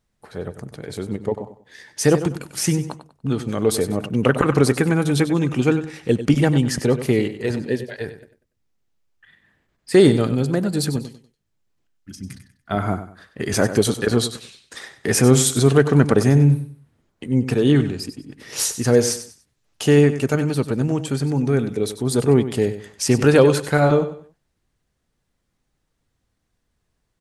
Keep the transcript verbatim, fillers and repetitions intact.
Cero punto- eso es muy poco. cero punto cinco, no, no lo sé, no, no recuerdo, pero sé que es menos de un segundo. Incluso el, el Pyraminx creo que es, es- eh, sí, no, no es menos de un segundo. Es increíble. Ajá, exacto, esos, esos, esos, esos récords me parecen increíbles. Y, y sabes que, que también me sorprende mucho ese mundo de, de los cubos de Rubik, que siempre se ha buscado.